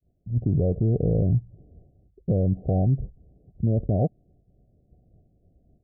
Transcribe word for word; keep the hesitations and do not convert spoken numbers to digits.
gute Seite äh, äh, formt. Mir erstmal auf.